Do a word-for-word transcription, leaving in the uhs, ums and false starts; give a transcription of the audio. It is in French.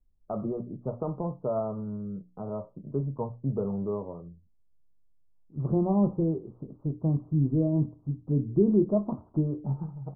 Ah, ben, y a- certains pensent à. hum, Alors, toi, tu penses qui, Ballon d'Or euh Vraiment, c'est c'est- c'est un sujet un petit peu délicat parce que